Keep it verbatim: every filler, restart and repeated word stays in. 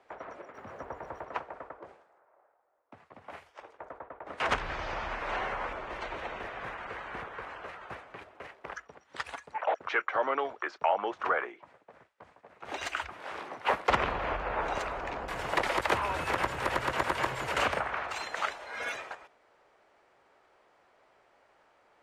Chip terminal is almost ready.